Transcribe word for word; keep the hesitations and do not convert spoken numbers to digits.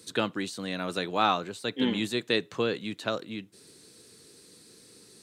Gump recently, and I was like, wow, just like the mm. music they put, you tell you